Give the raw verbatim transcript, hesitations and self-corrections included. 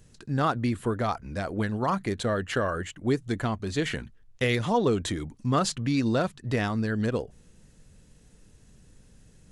Not be forgotten that when rockets are charged with the composition, a hollow tube must be left down their middle.